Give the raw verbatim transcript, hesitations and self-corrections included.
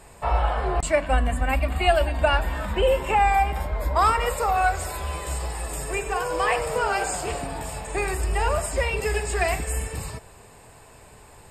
Trip on this one. I can feel it. We've got B K on his horse. We've got Mike Bush, who's no stranger to tricks.